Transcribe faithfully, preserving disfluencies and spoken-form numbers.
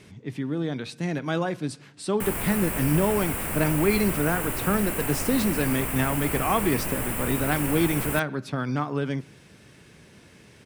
if you really understand it. My life is so dependent and knowing that I'm waiting for that return that the decisions I make now make it obvious to everybody that I'm waiting for that return, not living